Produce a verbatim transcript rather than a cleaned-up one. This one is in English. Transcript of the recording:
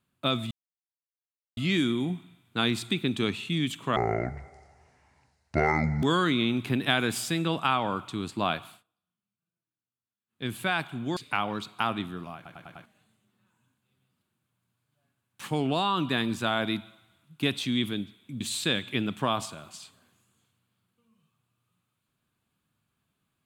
of you, now he's speaking to a huge crowd, by worrying can add a single hour to his life. In fact, worry hours out of your life. Prolonged anxiety gets you even sick in the process.